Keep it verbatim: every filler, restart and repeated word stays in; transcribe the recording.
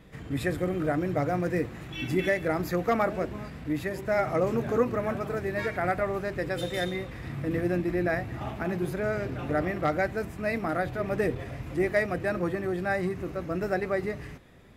विशेष करून ग्रामीण भागामध्ये जी काही ग्रामसेवकामार्फत विशेषतः अळवणूक करून प्रमाणपत्र देण्याच्या टाळाटाळ होत आहे, त्याच्यासाठी आम्ही निवेदन दिलेलं आहे। आणि दुसरं, ग्रामीण भागातच नाही, महाराष्ट्रामध्ये जे काही मध्याह्न भोजन योजना आहे ही बंद झाली पाहिजे।